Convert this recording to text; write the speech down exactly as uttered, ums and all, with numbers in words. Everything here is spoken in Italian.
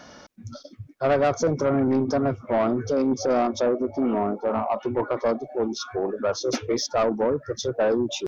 La ragazza entrò nell'Internet Point e iniziò a lanciare tutti i monitor a tubo catodico di spool verso Space Cowboy per cercare di ucciderlo.